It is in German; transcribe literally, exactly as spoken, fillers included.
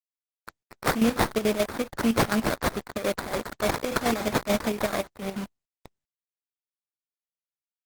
Zunächst wurde der Sitz in Zwangsoptik verurteilt, der Urteil aber später wieder aufgehoben.